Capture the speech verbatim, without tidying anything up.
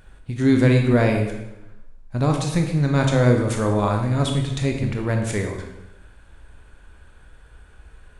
He grew very grave, and after thinking the matter over for a while, he asked me to take him to Renfield.